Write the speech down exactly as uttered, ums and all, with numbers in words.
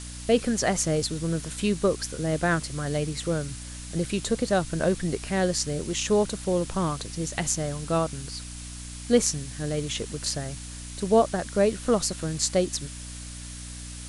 Bacon's Essays was one of the few books that lay about in my lady's room, and if you took it up and opened it carelessly, it was sure to fall apart at his essay on gardens. Listen, her ladyship would say, to what that great philosopher and statesman